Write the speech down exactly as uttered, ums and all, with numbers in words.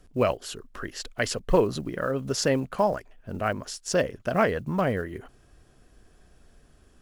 Well, Sir Priest, I suppose we are of the same calling, and I must say that I admire you.